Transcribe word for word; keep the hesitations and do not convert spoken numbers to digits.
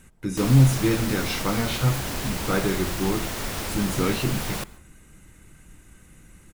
Besonders während der Schwangerschaft und bei der Geburt sind solche Infektionen